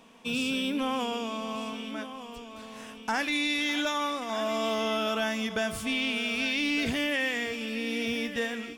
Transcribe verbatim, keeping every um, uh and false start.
علی لا ریب فیه دل